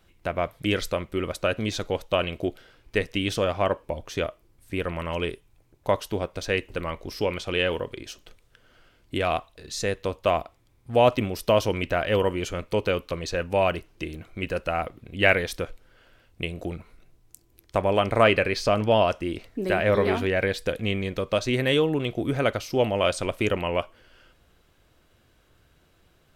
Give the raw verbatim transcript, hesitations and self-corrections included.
tämä virstanpylväs, tai että missä kohtaa niin kuin tehtiin isoja harppauksia firmana, oli kaksituhattaseitsemän, kun Suomessa oli Euroviisut. Ja se tota, vaatimustaso, mitä Euroviisujen toteuttamiseen vaadittiin, mitä tämä järjestö niin kuin, tavallaan raiderissaan vaatii, niin, tämä Euroviisujärjestö, niin, niin tota, siihen ei ollut niin kuin yhdelläkään suomalaisella firmalla